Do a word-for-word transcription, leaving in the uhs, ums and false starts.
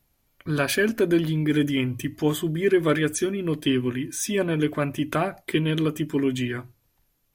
La scelta degli ingredienti può subire variazioni notevoli sia nelle quantità che nella tipologia.